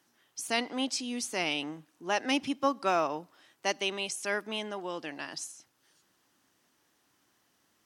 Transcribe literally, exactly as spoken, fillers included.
sent me to you saying, 'Let my people go, that they may serve me in the wilderness.'"